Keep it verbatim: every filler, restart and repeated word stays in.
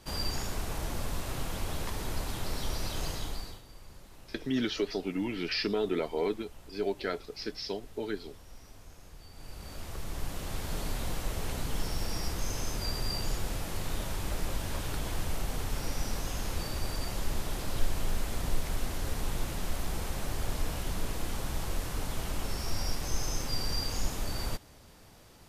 sept mille soixante-douze chemin de la Rode, zéro quatre sept cents Oraison.